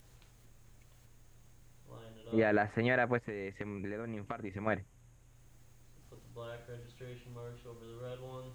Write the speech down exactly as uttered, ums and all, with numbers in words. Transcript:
Y a la señora pues se, se le da un infarto y se muere. Put the black registration marks over the red one.